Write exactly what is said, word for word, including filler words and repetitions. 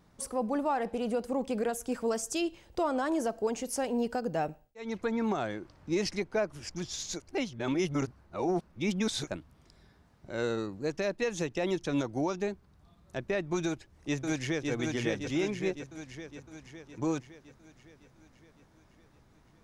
бульвара перейдет в руки городских властей, то она не закончится никогда. Я не понимаю, если как это опять затянется на годы, опять будут из бюджета выделять деньги, будут